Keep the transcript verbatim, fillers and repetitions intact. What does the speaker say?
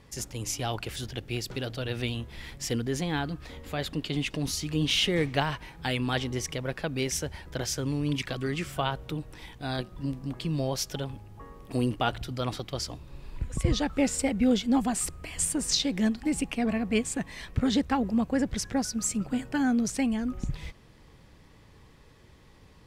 existencial que a fisioterapia respiratória vem sendo desenhado, faz com que a gente consiga enxergar a imagem desse quebra-cabeça, traçando um indicador de fato uh, que mostra o impacto da nossa atuação. Você já percebe hoje novas peças chegando nesse quebra-cabeça, projetar alguma coisa para os próximos cinquenta anos, cem anos?